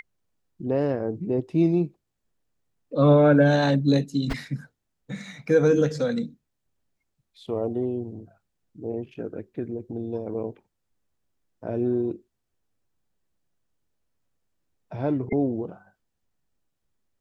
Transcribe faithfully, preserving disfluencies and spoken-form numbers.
لاعب لاتيني. اه لاعب لاتيني. كده فاضل لك سؤالين. سؤالين. ماشي، أتأكد لك من اللعبة أهو. هل هل هو